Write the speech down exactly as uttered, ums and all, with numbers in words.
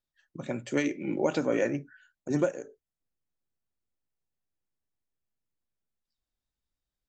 مكان تري وات ايفر يعني. بعدين بقى